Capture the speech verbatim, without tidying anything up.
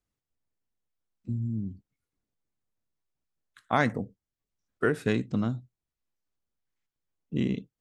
Hum. Ah, então, perfeito, né? E